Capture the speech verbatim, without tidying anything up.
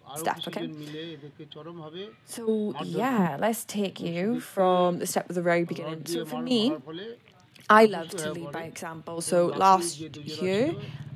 step, okay? So yeah, let's take you from the step of the very beginning. So for me, I love to lead by example. So last year,